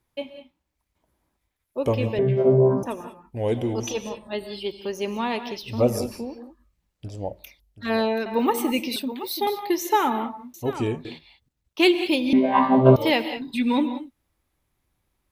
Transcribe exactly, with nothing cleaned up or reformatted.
Pas Ok, bah mal. du coup, ça va. Ouais, de ouf. Ok, bon, vas-y, je vais te poser moi la question du Vas-y, coup. dis-moi. Euh, bon, moi, c'est des questions plus simples que ça, hein. Ok. Quel pays a remporté la Coupe du Monde?